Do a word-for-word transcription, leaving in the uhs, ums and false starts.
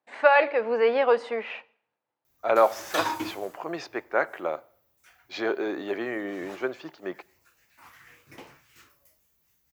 folle que vous ayez reçue? Alors ça, c'était sur mon premier spectacle. Il euh, y avait une jeune fille qui m'écrit.